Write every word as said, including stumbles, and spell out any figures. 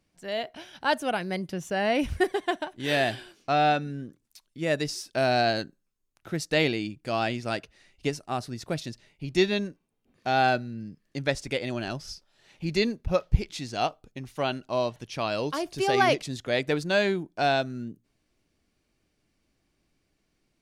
That's it. That's what I meant to say. yeah. Um, yeah, this uh, Chris Daly guy, he's like, he gets asked all these questions. He didn't um, investigate anyone else. He didn't put pictures up in front of the child I to say like... Nixon's Greg. There was no... Um,